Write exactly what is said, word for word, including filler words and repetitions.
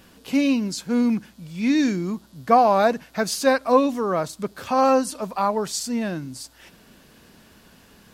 kings whom you, God, have set over us because of our sins.